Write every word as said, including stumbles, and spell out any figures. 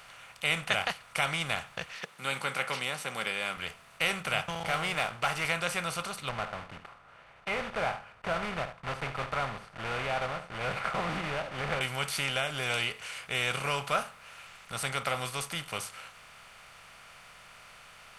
Entra, camina, no encuentra comida, se muere de hambre. Entra, camina, va llegando hacia nosotros, lo mata un tipo. Entra, camina, nos encontramos, le doy armas, le doy comida, le doy mochila, le doy eh, ropa, nos encontramos dos tipos.